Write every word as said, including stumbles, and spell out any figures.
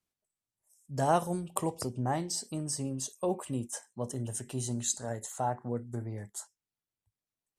Daarom klopt het mijns inziens ook niet wat in de verkiezingsstrijd vaak wordt beweerd.